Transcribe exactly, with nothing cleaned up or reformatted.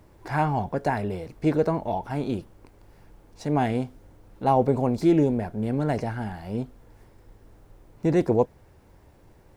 ค่าหอก็จ่ายเลทพี่ก็ต้องออกให้อีกใช่ไหมเราเป็นคนขี้ลืมแบบนี้เมื่อไหร่จะหายนี่ได้เกิดว่า